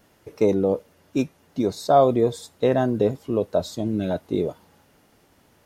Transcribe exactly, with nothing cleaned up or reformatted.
que los ictiosaurios eran de flotación negativa.